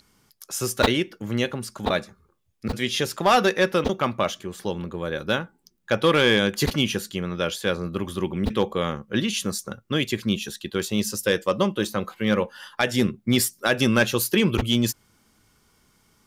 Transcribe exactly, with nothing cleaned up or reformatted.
состоит в неком скваде. На Твиче сквады — это, ну, компашки, условно говоря, да? Которые технически именно даже связаны друг с другом, не только личностно, но и технически. То есть они состоят в одном, то есть там, к примеру, один, не, один начал стрим, другие не